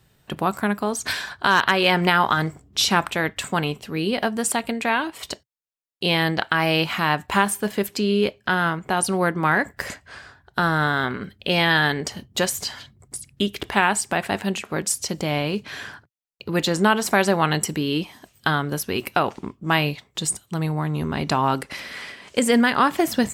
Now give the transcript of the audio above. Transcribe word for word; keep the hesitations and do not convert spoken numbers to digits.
Dubois Chronicles. Uh, I am now on chapter twenty-three of the second draft, and I have passed the fifty thousand um, word mark, um, and just eked past by five hundred words today, which is not as far as I wanted to be um, this week. Oh, my, just let me warn you, my dog is in my office with